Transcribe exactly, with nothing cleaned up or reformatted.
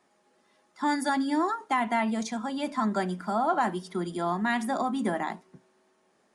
تانزانیا در دریاچه‌های تانگانیکا و ویکتوریا مرز آبی دارد.